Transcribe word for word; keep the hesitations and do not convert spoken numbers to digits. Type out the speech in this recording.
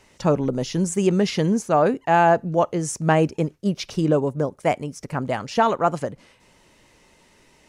total emissions. The emissions, though, uh, what is made in each kilo of milk, that needs to come down. Charlotte Rutherford.